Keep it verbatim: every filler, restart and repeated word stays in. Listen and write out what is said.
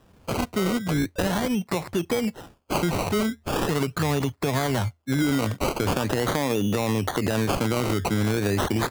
Cette de Rennes porte-t-elle ce feu sur le plan électoral? Oui, non. C'est intéressant, dans notre dernier sondage, que meneuse avec